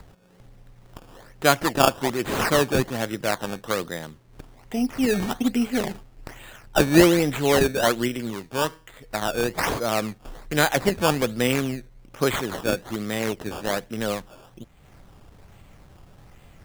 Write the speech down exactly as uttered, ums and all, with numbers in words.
Doctor Gottfried, it's so great to have you back on the program. Thank you. Happy to be here. I really enjoyed uh, reading your book. Uh, it's, um, you know, I think one of the main pushes that you make is that, you know,